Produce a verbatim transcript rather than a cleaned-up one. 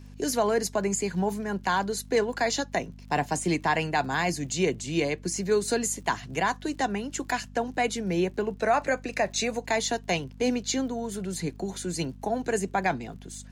e os valores podem ser movimentados pelo Caixa Tem. Para facilitar ainda mais o dia a dia, é possível solicitar gratuitamente o cartão Pé de Meia pelo próprio aplicativo Caixa Tem, permitindo o uso dos recursos em compras e pagamentos.